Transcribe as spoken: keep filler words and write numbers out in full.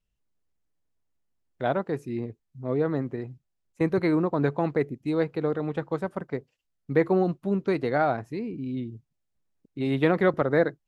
Claro que sí, obviamente. Siento que uno cuando es competitivo es que logra muchas cosas porque ve como un punto de llegada, ¿sí? Y, y yo no quiero perder.